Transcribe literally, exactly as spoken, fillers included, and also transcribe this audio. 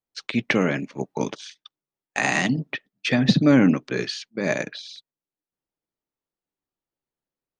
Skeeter on vocals, and James Moreno plays bass.